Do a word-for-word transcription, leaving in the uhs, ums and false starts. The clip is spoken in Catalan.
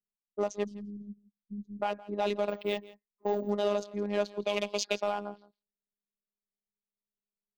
La seva Vidal i Barraquer fou una de les pioneres fotògrafes catalanes.